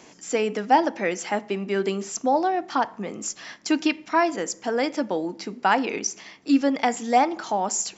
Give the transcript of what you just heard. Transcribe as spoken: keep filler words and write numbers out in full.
say developers have been building smaller apartments to keep prices palatable to buyers, even as land costs